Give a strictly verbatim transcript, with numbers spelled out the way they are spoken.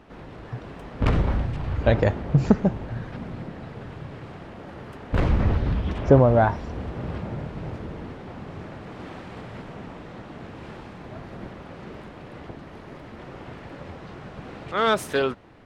Danke. So, mein Rat. Ah, still